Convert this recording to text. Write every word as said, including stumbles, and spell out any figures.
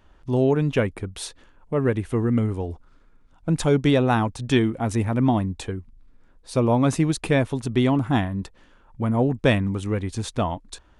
Lord and Jacobs were ready for removal, and Toby allowed to do as he had a mind to, so long as he was careful to be on hand when old Ben was ready to start.